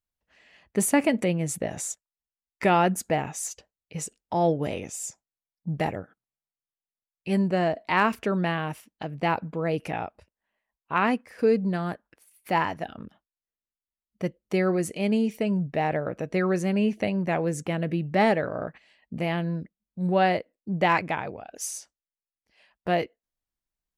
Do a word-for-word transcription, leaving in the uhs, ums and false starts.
The second thing is this: God's best is always better. In the aftermath of that breakup, I could not fathom that there was anything better, that there was anything that was going to be better than what that guy was. But